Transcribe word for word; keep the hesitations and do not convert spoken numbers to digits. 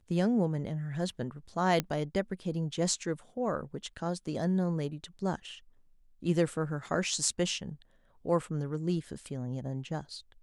The young woman and her husband replied by a deprecating gesture of horror which caused the unknown lady to blush, either for her harsh suspicion or from the relief of feeling it unjust.